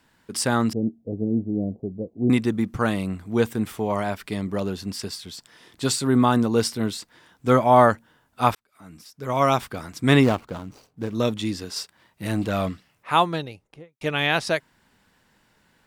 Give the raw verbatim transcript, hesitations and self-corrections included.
It sounds as an easy answer, but we need to be praying with and for our Afghan brothers and sisters. Just to remind the listeners, there are Afghans. There are Afghans, many Afghans that love Jesus. And um, how many? Can I ask that?